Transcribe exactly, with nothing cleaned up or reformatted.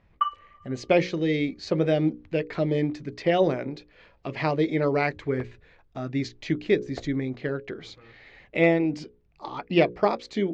and especially some of them that come into the tail end of how they interact with uh, these two kids, these two main characters. And uh, yeah, props to